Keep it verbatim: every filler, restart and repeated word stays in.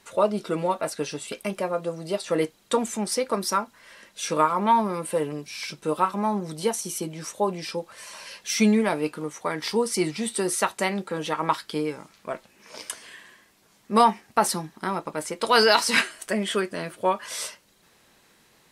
froid, dites-le moi, parce que je suis incapable de vous dire. Sur les tons foncés comme ça, je suis rarement, enfin, je peux rarement vous dire si c'est du froid ou du chaud. Je suis nulle avec le froid et le chaud, c'est juste certaines que j'ai remarqué, euh, voilà. Bon, passons, hein, on va pas passer trois heures sur un chaud et un froid.